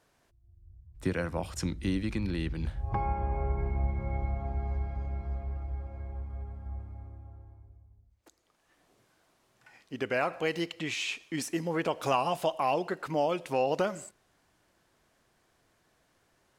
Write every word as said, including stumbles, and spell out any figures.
der erwacht zum ewigen Leben. In der Bergpredigt ist uns immer wieder klar vor Augen gemalt worden,